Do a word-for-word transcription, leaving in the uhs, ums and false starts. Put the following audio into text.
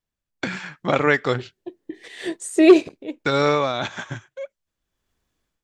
Marruecos. Sí. Toma.